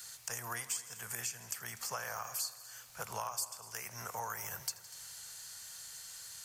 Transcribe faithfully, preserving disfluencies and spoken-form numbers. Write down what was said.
They reached the Division three playoffs, but lost to Leyton Orient.